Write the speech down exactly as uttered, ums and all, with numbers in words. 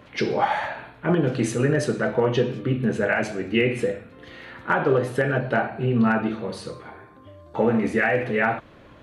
čuo. Aminokiseline su također bitne za razvoj djece, adolescenata i mladih osoba. Kolen iz jajeta jako